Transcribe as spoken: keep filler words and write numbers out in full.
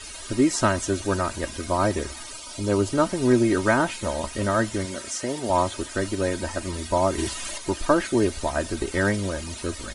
For these sciences were not yet divided, and there was nothing really irrational in arguing that the same laws which regulated the heavenly bodies were partially applied to the erring limbs or brain.